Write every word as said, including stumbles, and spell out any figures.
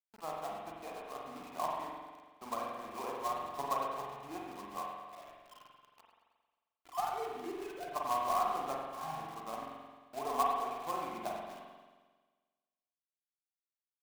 Das gibt ja etwas nicht aufgeht, zum Beispiel so etwas, kommt man das funktioniert runter. Aber ihr geht einfach mal so an und sagt, ah, interessant, oder macht euch folgende Gedanken.